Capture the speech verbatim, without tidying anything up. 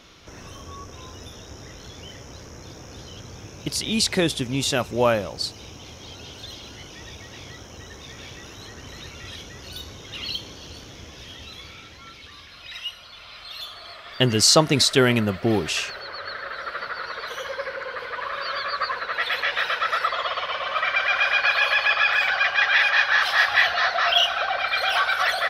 It's the east coast of New South Wales. And there's something stirring in the bush.